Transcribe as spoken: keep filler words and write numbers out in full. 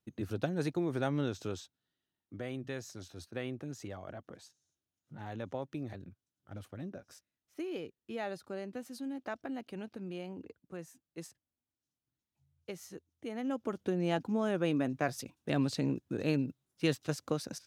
disfrutando así como disfrutamos nuestros veintes, nuestros treintas y ahora pues a darle popping al, a los cuarentas. Sí, y a los cuarentas es una etapa en la que uno también pues es, es tiene la oportunidad como de reinventarse, digamos, en, en ciertas cosas.